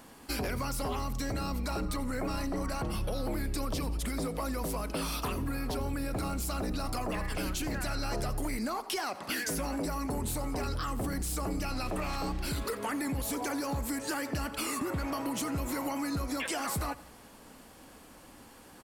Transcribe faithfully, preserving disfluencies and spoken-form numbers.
Ever so often I've got to remind you that oh, we touch you, squeeze up on your fat. I'm real Jamaican, solid like a rock. Treat her like a queen, no cap. Some girl good, some girl average, some girl a crap. Grip on the muscle, girl, you have it like that. Remember, but you love you when we love you, can't stop.